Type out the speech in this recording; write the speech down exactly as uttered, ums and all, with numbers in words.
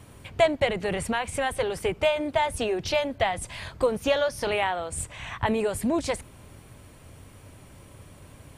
Temperaturas máximas en los setentas y ochentas con cielos soleados. Amigos, muchas gracias.